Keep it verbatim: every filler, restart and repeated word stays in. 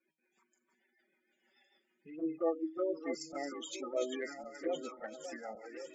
И когда ты станешь человеком, ты захотел.